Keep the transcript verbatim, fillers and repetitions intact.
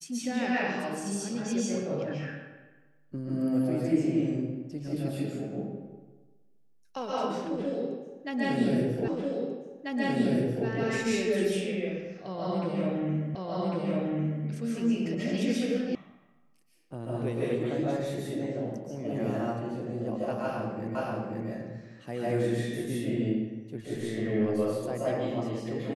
兴趣爱好及喜欢的一些活动呀？嗯，我最近经常去徒步。哦，徒步。那你一般，那你一般是去呃那种呃那种风景，肯定是去风景。嗯，对，我一般是去那种公园啊，就是那种比较大的公园里面，还有就是去就是我所在地方的一些周边。